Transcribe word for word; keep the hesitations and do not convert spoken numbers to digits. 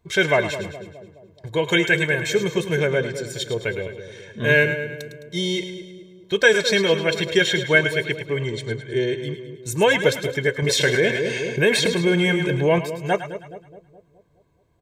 przerwaliśmy. W okolicach, nie wiem, siódmych, ósmych leveli, czy coś koło tego. Mm. I tutaj zaczniemy od właśnie pierwszych błędów, jakie popełniliśmy. I z mojej perspektywy, jako mistrza gry, wydaje mi się, że popełniłem błąd na...